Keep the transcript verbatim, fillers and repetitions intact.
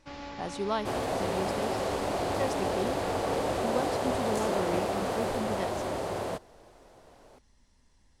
As you like, said Eustace. There's the key. He went into the library and opened the desk.